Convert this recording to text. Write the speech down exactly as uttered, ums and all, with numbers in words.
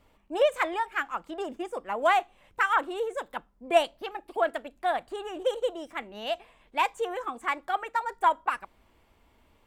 นี่ฉันเลือกทางออกที่ดีที่สุดแล้วเว้ยทางออกที่ดีที่สุดกับเด็กที่มันควรจะไปเกิดที่ดีที่ที่ดีขนาดนี้และชีวิตของฉันก็ไม่ต้องมาจมปากกับ